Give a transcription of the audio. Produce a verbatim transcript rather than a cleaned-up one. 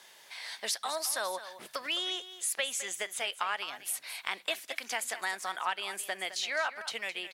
There's also three spaces that say audience, and if the contestant lands on audience, then it's your opportunity